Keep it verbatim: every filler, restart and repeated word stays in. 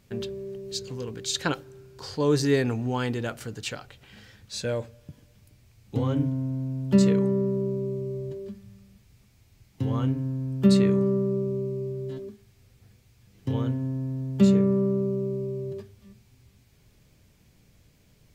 and just a little bit, just kind of close it in and wind it up for the chuck. So one, two, one, two, one, two.